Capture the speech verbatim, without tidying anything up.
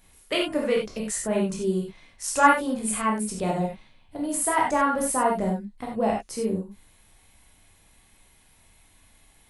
"Think of it!" exclaimed he, striking his hands together, and he sat down beside them and wept too.